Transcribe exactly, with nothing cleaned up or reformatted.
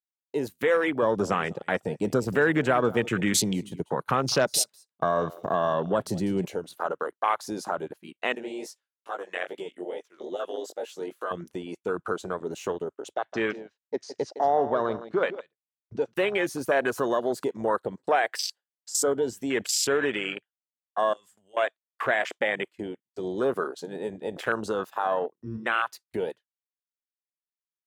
is very well designed, I think. It does a very good job of introducing you to the core concepts of uh, what to do in terms of how to break boxes, how to defeat enemies, how to navigate your way through the level, especially from the third-person over-the-shoulder perspective. It's it's all well and good. The thing is, is that as the levels get more complex, so does the absurdity of what Crash Bandicoot delivers in, in, in terms of how not good